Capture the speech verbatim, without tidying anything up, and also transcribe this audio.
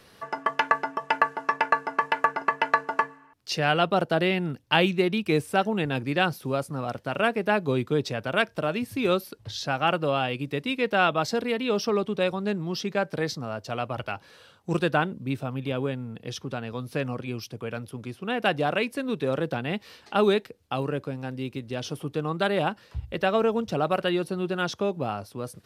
Txalapartaren aiderik ezagunenak dira zuaznabartarrak eta goikoetxeatarrak, tradizioz sagardoa egitetik eta baserriari oso lotuta egon den musika tresna da txalaparta. Urtetan, bi familia hauen eskutan egon zen horri eusteko erantzunkizuna eta jarraitzen dute horretan, eh? Hauek aurrekoengandik jaso zuten ondarea eta gaur egun txalaparta jotzen duten askok, ba, zuaz,